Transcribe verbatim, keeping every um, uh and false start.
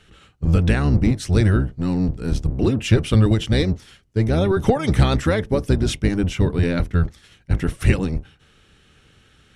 The Downbeats, later known as the Blue Chips, under which name they got a recording contract, but they disbanded shortly after, after failing